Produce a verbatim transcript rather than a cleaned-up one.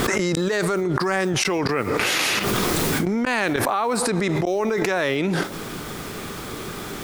eleven grandchildren. Man, if I was to be born again,